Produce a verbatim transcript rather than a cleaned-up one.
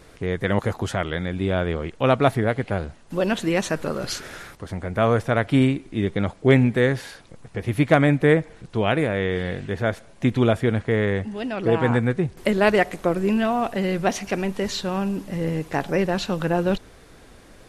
que tenemos que excusarle en el día de hoy. Hola Plácida, ¿qué tal? Buenos días a todos. Pues encantado de estar aquí y de que nos cuentes específicamente tu área, eh, de esas titulaciones que, bueno, que la, dependen de ti. El área que coordino eh, básicamente son eh, carreras o grados